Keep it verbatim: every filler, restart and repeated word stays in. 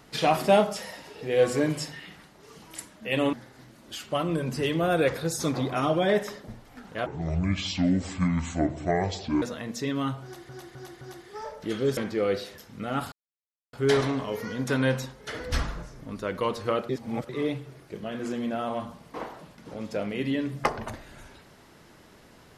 geschafft habt. Wir sind in einem spannenden Thema, der Christ und die Arbeit. Ihr habt noch nicht so viel verpasst. Ja. Das ist ein Thema, ihr wisst, könnt ihr euch nachhören auf dem Internet. Unter Gott hört e Gemeindeseminare unter Medien.